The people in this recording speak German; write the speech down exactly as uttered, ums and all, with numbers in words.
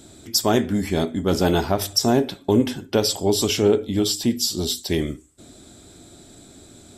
Zwei Bücher über seine Haftzeit und das russische Justizsystem.